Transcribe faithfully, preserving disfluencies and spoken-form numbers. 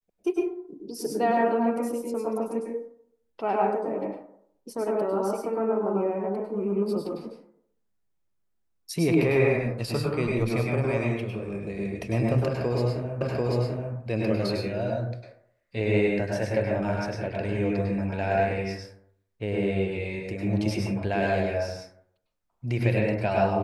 Sí, sí, de verdad que sí, son bastante raras de ver. Y sobre todo así con la normalidad en la que vivimos nosotros. Sí, es que eso es lo que yo siempre me he dicho, de, de- tienen tantas cosas, tantas cosas dentro de la ciudad, eh, tan cerca del mar, cerca del río, tienen manglares, eh, tienen muchísimas playas, diferentes cada